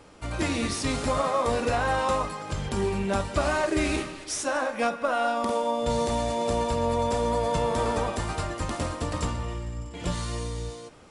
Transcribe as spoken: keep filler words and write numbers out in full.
Di sigurau una pari sagapao.